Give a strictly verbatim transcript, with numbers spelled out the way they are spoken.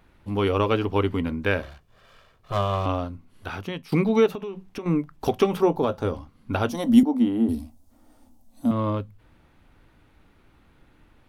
뭐 여러 가지로 벌이고 있는데 아, 나중에 중국에서도 좀 걱정스러울 것 같아요. 나중에 미국이 어,